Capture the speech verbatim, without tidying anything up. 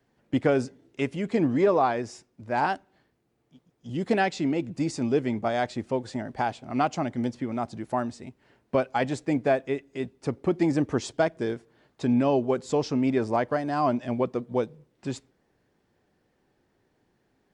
Because if you can realize that, you can actually make decent living by actually focusing on your passion. I'm not trying to convince people not to do pharmacy, but I just think that it, it to put things in perspective, to know what social media is like right now and, and what the what just